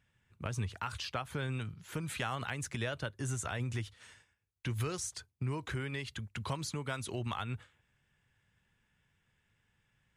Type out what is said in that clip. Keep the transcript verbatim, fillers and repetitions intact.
weiß nicht, acht Staffeln, fünf Jahren eins gelehrt hat, ist es eigentlich, du wirst nur König, du, du kommst nur ganz oben an.